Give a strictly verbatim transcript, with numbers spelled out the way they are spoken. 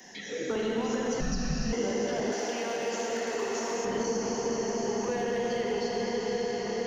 barimo Gatsinzi Gatasi ubwo yaragereje